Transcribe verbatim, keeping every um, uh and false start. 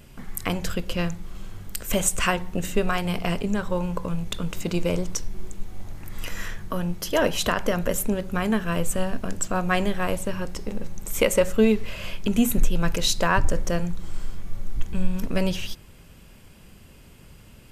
Eindrücke festhalten für meine Erinnerung und, und für die Welt. Und ja, ich starte am besten mit meiner Reise. Und zwar meine Reise hat sehr, sehr früh in diesem Thema gestartet. Denn wenn ich